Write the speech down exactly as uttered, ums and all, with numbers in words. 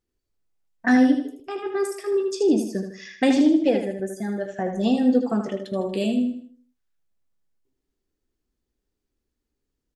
Aí era basicamente isso. Mas de limpeza, você anda fazendo? Contratou alguém?